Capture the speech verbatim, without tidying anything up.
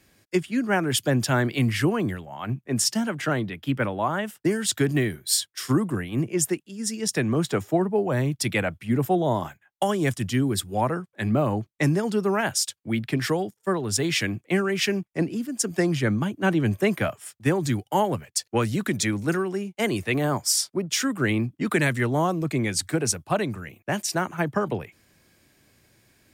If you'd rather spend time enjoying your lawn instead of trying to keep it alive, there's good news. TruGreen is the easiest and most affordable way to get a beautiful lawn. All you have to do is water and mow, and they'll do the rest. Weed control, fertilization, aeration, and even some things you might not even think of. They'll do all of it, while you can do literally anything else. With TruGreen, you can have your lawn looking as good as a putting green. That's not hyperbole.